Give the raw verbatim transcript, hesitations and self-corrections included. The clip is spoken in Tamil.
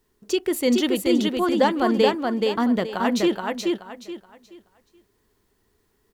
காட்சிக்கு சென்று விட்டு இப்போதுதான் வந்தேன் வந்தேன் அந்த காட்சி காட்சி